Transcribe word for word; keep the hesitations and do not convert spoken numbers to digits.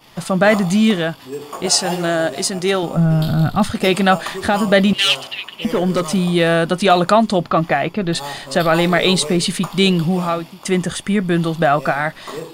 van beide dieren is een, uh, is een deel uh, afgekeken. Nou gaat het bij die natuurlijk niet om dat hij uh, dat hij alle kanten op kan kijken. Dus ze hebben alleen maar één specifiek ding. Hoe hou ik die twintig spierbundels bij elkaar?